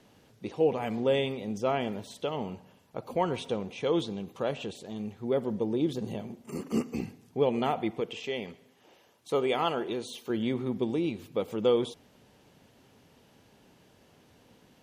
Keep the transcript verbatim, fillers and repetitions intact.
Behold, I am laying in Zion a stone, a cornerstone chosen and precious, and whoever believes in him will not be put to shame. So the honor is for you who believe, but for those